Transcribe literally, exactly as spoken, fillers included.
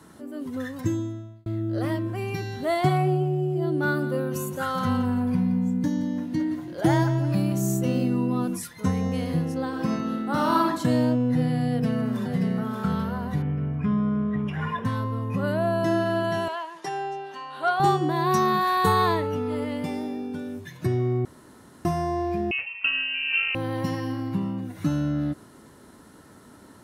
The moon, let me play among the stars. Let me see what spring is like on Jupiter and Mars. Now the words hold my hand.